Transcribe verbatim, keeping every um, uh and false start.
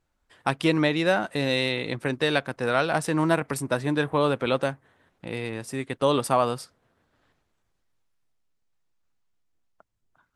Aquí en Mérida, eh, enfrente de la catedral, hacen una representación del juego de pelota. Eh, así de que todos los sábados.